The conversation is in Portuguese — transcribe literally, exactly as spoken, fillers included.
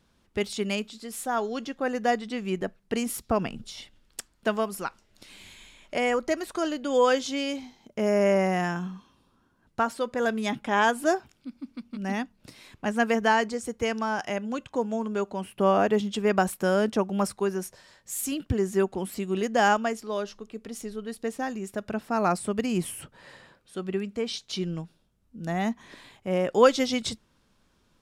pertinente de saúde e qualidade de vida, principalmente. Então, vamos lá. É, o tema escolhido hoje é, passou pela minha casa, né? Mas, na verdade, esse tema é muito comum no meu consultório, a gente vê bastante, algumas coisas simples eu consigo lidar, mas lógico que preciso do especialista para falar sobre isso, sobre o intestino, né? É, hoje a gente